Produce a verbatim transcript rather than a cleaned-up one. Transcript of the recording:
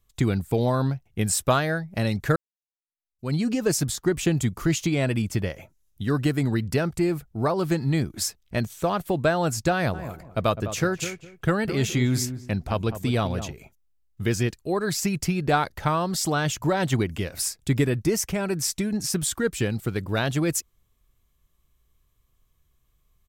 to inform, inspire, and encourage. When you give a subscription to Christianity Today, you're giving redemptive, relevant news and thoughtful, balanced dialogue about the church, current issues, and public theology. Visit orderct.com slash graduate gifts to get a discounted student subscription for the graduates.